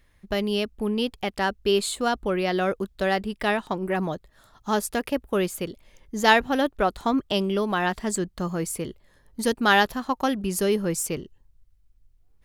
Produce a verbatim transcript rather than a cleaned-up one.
কোম্পানীয়ে পুনেত এটা পেশ্বৱা পৰিয়ালৰ উত্তৰাধিকাৰ সংগ্ৰামত হস্তক্ষেপ কৰিছিল যাৰ ফলত প্ৰথম এংলো মাৰাঠা যুদ্ধ হৈছিল য'ত মাৰাঠাসকল বিজয়ী হৈছিল।